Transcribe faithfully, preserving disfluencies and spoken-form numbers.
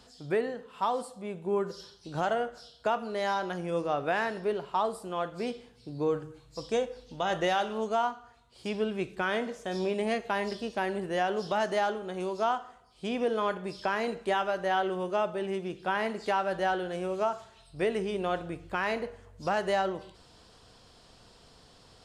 will house be good, घर कब नया नहीं होगा, when will house not be good, okay, वह दयालु होगा, he will be kind, same meaning है kind की, kind मीन्स दयालु, वह दयालु नहीं होगा, he will not be kind, क्या वह दयालु होगा, will he be kind, क्या वह दयालु नहीं होगा, will he not be kind, वह दयालु